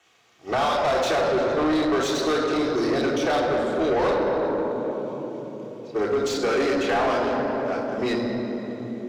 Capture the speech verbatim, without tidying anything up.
Malachi chapter three, verses thirteen to the end of chapter four. It's been a good study, a challenge uh, to me